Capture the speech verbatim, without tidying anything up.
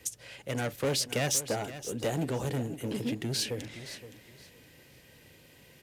And our first guest, uh, Dan, go ahead and, and introduce her.